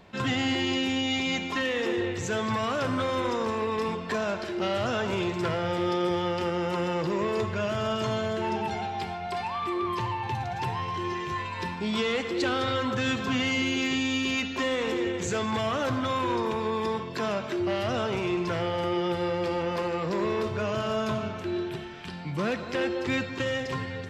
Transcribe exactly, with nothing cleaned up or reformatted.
बीते ज़मानों का आईना होगा ये चांद, बीते ज़मानों का आईना होगा। भटकते